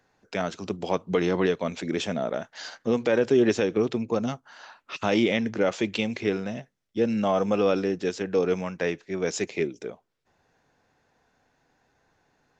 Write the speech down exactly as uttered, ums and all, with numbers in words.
हैं आजकल तो बहुत बढ़िया बढ़िया कॉन्फ़िगरेशन आ रहा है। तो तुम पहले तो ये डिसाइड करो तुमको ना हाई एंड ग्राफिक गेम खेलने हैं या नॉर्मल वाले जैसे डोरेमोन टाइप के वैसे खेलते हो।